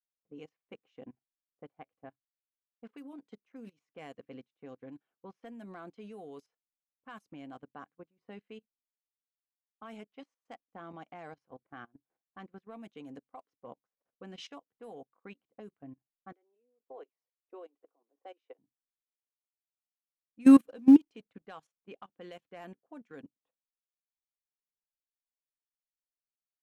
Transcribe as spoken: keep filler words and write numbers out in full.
is fiction, said Hector. If we want to truly scare the village children, we'll send them round to yours. Pass me another bat, would you, Sophie? I had just set down my aerosol can and was rummaging in the props box when the shop door creaked open and a new voice joined the conversation. You've omitted to dust the upper left-hand quadrant.